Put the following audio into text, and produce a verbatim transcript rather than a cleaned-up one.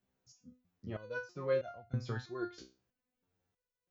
You know, that's the way that open source works.